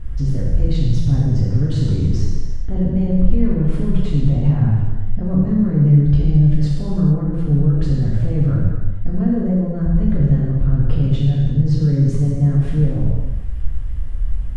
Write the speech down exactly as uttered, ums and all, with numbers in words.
as their patience by these adversities, that it may appear what fortitude they have, and what memory they retain of his former wonderful works in their favor, and whether they will not think of them upon occasion of the miseries they now feel.